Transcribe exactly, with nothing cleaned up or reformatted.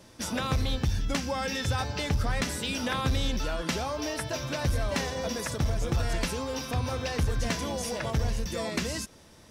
Know I mean? The world is a big crime scene, know I mean? Yo, yo, Mister President, yo, Mister President, what you doing for my residence? What you doing with my residence? Yo, Mister